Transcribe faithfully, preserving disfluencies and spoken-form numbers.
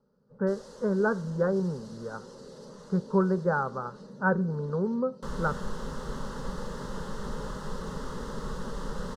è la via Emilia, che collegava a Riminum la